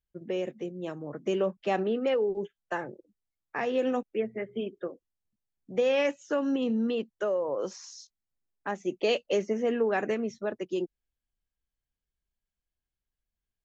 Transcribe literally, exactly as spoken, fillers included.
verdes, mi amor, de los que a mí me gustan, ahí en los piececitos, de esos mismitos. Así que ese es el lugar de mi suerte. Quien